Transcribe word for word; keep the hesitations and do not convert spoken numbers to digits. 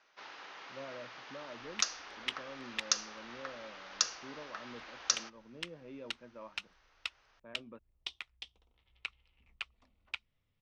لا لا اسمها أديل، ودي كمان مغنية مشهورة وعملت أكتر من أغنية هي وكذا واحدة، فاهم؟ بس